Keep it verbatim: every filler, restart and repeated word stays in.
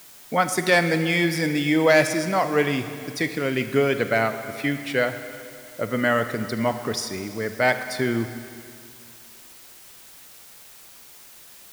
Once again, the news in the U S is not really particularly good about the future of American democracy. We're back to